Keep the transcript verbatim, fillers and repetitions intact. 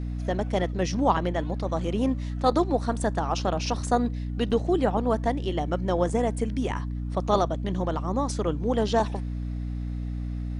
تمكنت مجموعة من المتظاهرين تضم خمسة عشر شخصا بالدخول عنوة إلى مبنى وزارة البيئة، فطلبت منهم العناصر المولجة